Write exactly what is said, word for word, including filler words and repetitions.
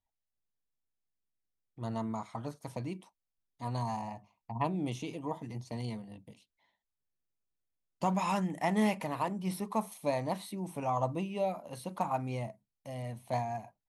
ما انا مع حضرتك تفاديته. انا اهم شيء الروح الانسانيه بالنسبه لي. طبعا انا كان عندي ثقه في نفسي وفي العربيه، ثقه عمياء. آه،